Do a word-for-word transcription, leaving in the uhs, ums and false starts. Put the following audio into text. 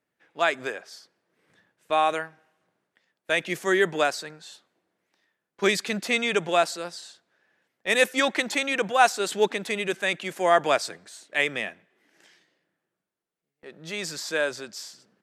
like this. Father, thank you for your blessings. Please continue to bless us. And if you'll continue to bless us, we'll continue to thank you for our blessings. Amen. Jesus says it's